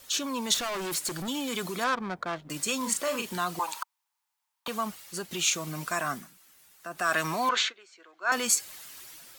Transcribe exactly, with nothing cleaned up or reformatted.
чем не мешало Евстигнею регулярно каждый день ставить на огонь запрещенным Кораном. Татары морщились и ругались,